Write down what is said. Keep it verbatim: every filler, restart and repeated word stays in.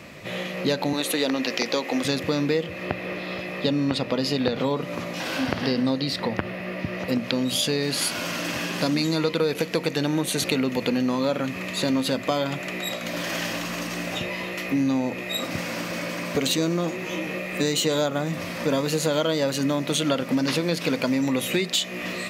Ya con esto ya nos detectó, como ustedes pueden ver, ya no nos aparece el error de no disco. Entonces también el otro defecto que tenemos es que los botones no agarran, o sea, no se apaga. No presiono y ahí se agarra, ¿eh? Pero a veces agarra y a veces no. Entonces la recomendación es que le cambiemos los switch